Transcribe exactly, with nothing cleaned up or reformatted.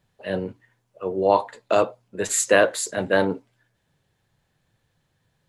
and uh, walked up the steps, and then